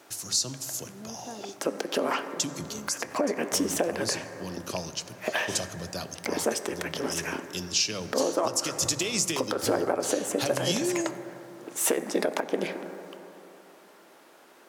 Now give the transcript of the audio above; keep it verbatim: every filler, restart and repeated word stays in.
For some football. ちょっと今日は声が小さいので見させていただきますが、どうぞ今年は今の先生じゃないですけど、先人の滝に